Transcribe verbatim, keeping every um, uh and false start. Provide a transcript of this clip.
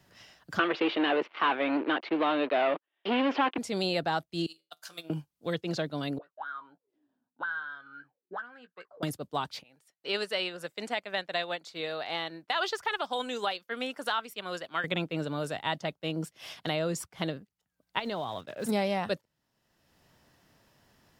a conversation I was having not too long ago. He was talking to me about the upcoming, where things are going with um, um, not only Bitcoins, but blockchains. It was a it was a fintech event that I went to, and that was just kind of a whole new light for me, because obviously I'm always at marketing things, I'm always at ad tech things, and I always kind of, I know all of those. Yeah, yeah. But